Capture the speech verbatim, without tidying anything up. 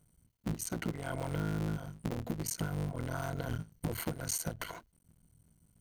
bisatu bya munaana bw'okubisaamu munaana ofuna ssatu.